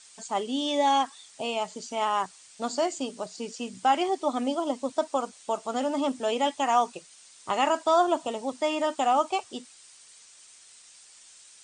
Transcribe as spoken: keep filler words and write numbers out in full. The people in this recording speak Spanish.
salida, eh, así sea, no sé, si, pues, si, si varios de tus amigos les gusta, por, por poner un ejemplo, ir al karaoke, agarra a todos los que les guste ir al karaoke y